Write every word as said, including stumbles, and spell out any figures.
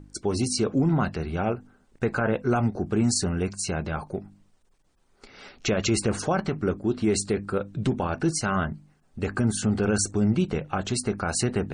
expoziție un material pe care l-am cuprins în lecția de acum. Ceea ce este foarte plăcut este că, după atâția ani, de când sunt răspândite aceste casete pe